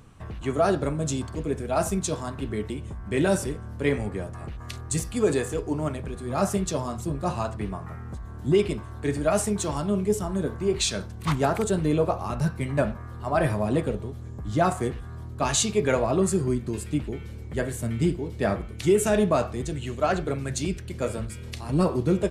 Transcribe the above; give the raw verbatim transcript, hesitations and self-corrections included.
युवराज ब्रह्मजीत को पृथ्वीराज सिंह चौहान की बेटी बेला से प्रेम हो गया था, जिसकी वजह से उन्होंने पृथ्वीराज सिंह चौहान से उनका हाथ भी मांगा। लेकिन पृथ्वीराज सिंह चौहान ने उनके सामने रख दी एक शर्त कि या तो चंदेलों का आधा किंगडम हमारे हवाले कर दो, या फिर काशी के गढ़वालों से हुई दोस्ती को या फिर संधि को त्याग दो। ये सारी बातें जब युवराज ब्रह्मजीत के कजन्स आला उदल तक